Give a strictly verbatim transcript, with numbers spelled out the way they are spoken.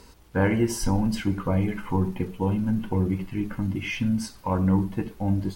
Various zones required for deployment or victory conditions are noted on the